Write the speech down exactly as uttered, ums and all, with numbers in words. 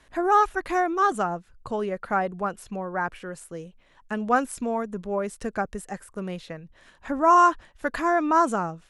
"Hurrah for Karamazov!" Kolya cried once more rapturously, and once more the boys took up his exclamation, "Hurrah for Karamazov!"